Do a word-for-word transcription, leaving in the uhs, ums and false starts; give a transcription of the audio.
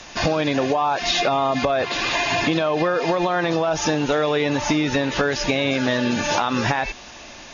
disappointing to watch, um, but you know we're we're learning lessons early in the season, first game, and I'm happy.